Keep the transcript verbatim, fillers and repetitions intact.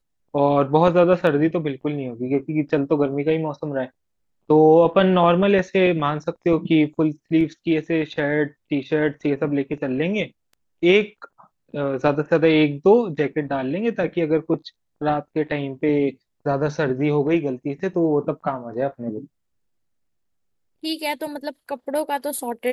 और बहुत ज्यादा सर्दी तो बिल्कुल नहीं होगी क्योंकि चल तो गर्मी का ही मौसम रहा है। तो अपन नॉर्मल ऐसे मान सकते हो कि फुल स्लीव्स की ऐसे शर्ट टी शर्ट ये सब लेके चल लेंगे। एक अ, ज्यादा से ज्यादा एक दो जैकेट डाल लेंगे ताकि अगर कुछ रात के टाइम पे ज्यादा सर्दी हो गई गलती से तो वो तब काम आ जाए अपने लिए। ठीक है, तो मतलब कपड़ों का तो सॉर्टेड